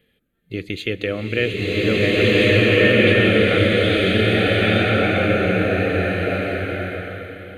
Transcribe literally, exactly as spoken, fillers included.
diecisiete hombres murieron en la prisión.